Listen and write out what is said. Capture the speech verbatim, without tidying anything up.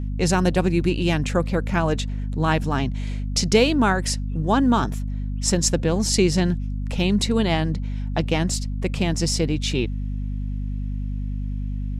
is on the W B E N Trocaire College live line. Today marks one month since the Bills' season came to an end against the Kansas City Chiefs.